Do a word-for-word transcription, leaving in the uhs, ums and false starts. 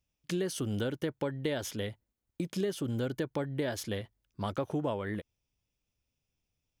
इतले सुंदर ते पड्डे आसले, इतले सुंदर ते पड्डे आसले, म्हाका खूब आवडले.